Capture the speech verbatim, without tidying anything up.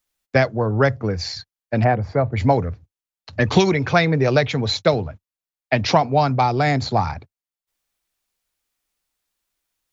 that were reckless and had a selfish motive, including claiming the election was stolen and Trump won by a landslide.